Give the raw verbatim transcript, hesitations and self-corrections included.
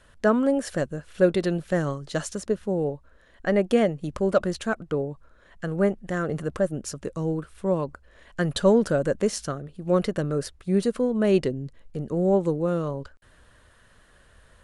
Dumpling's feather floated and fell just as before, and again he pulled up his trapdoor and went down into the presence of the old frog, and told her that this time he wanted the most beautiful maiden in all the world.